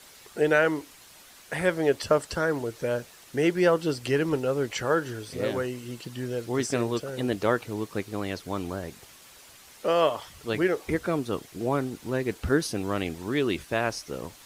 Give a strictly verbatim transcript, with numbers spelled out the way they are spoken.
and I'm having a tough time with that. Maybe I'll just get him another charger, so yeah. that way he can do that. Or he's gonna look time. in the dark. He'll look like he only has one leg. Oh, like we don't... here comes a one-legged person running really fast, though.